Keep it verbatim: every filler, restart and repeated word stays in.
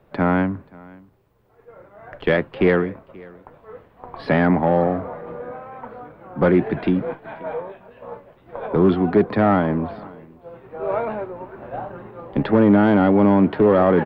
Time, Jack Carey, Sam Hall, Buddy Petit. Those were good times. In twenty-nine, I went on tour out at